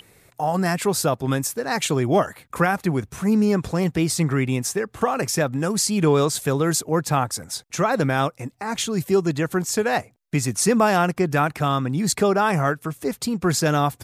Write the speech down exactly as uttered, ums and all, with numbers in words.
All natural supplements that actually work. Crafted with premium plant-based ingredients, their products have no seed oils, fillers, or toxins. Try them out and actually feel the difference today. Visit Symbiotica dot com and use code I heart for fifteen percent off